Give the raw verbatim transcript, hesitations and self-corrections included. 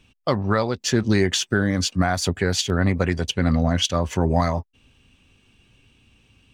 a relatively experienced masochist or anybody that's been in the lifestyle for a while,